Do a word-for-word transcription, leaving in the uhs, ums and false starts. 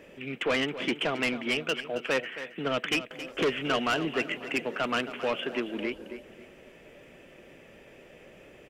mitoyenne qui est quand même bien parce qu'on fait une rentrée quasi normale. Les activités vont quand même pouvoir se dérouler.